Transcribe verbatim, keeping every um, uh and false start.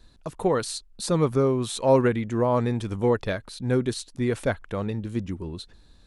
Of course, some of those already drawn into the vortex noticed the effect on individuals.